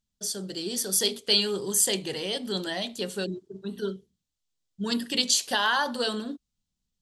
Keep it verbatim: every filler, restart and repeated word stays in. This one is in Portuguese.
sobre isso. Eu sei que tem o, o Segredo, né? Que foi muito, muito criticado. Eu não